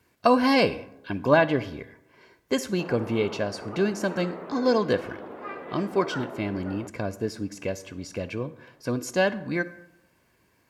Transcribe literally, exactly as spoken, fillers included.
Oh hey, I'm glad you're here. This week on V H S, we're doing something a little different. Unfortunate family needs caused this week's guest to reschedule, so instead we're